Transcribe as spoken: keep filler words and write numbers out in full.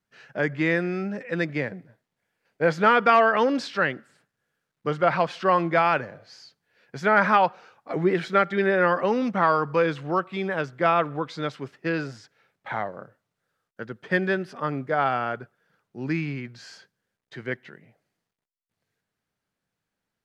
again and again. That it's not about our own strength, but it's about how strong God is. It's not how we, it's not doing it in our own power, but is working as God works in us with His power. That dependence on God leads to victory.